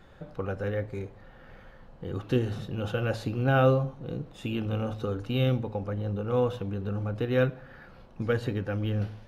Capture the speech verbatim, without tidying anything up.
por la tarea que eh, ustedes nos han asignado, eh, siguiéndonos todo el tiempo, acompañándonos, enviándonos material. Me parece que también